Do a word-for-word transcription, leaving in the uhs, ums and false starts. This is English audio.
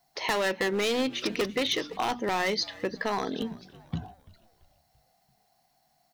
however, managed to get Bishop authorized for the colony.